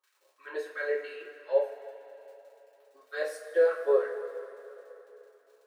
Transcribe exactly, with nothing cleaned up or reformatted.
municipality of Westerberg.